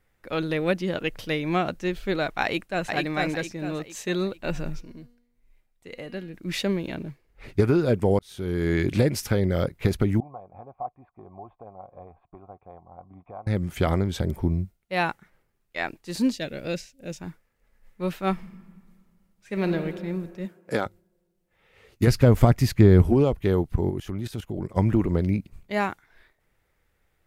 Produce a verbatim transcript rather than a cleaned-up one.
og laver de her reklamer, og det føler jeg bare ikke, der er særlig mange, der siger noget til. Altså, sådan, det er da lidt uschammerende. Jeg ved, at vores øh, landstræner Kasper Hjulmand, han er faktisk øh, modstander af spilreklamer. Han ville gerne have dem fjernet, hvis han kunne. Ja, ja, det synes jeg da også. Altså, hvorfor skal man lave reklame med det? Ja. Jeg skrev faktisk øh, hovedopgave på journalisterskolen om ludomani. Ja.